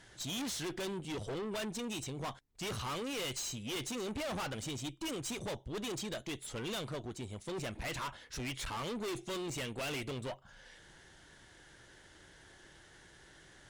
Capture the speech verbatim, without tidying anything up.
及时根据宏观经济情况及行业企业经营变化等信息，定期或不定期的对存量客户进行风险排查，属于常规风险管理动作。